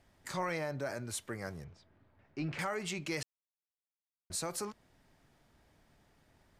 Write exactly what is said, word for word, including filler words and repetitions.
coriander and the spring onions. Encourage your guests. So it's a